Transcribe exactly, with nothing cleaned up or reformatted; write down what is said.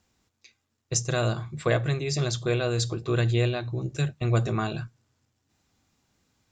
Estrada fue aprendiz en la Escuela de Escultura Yela Gunther en Guatemala.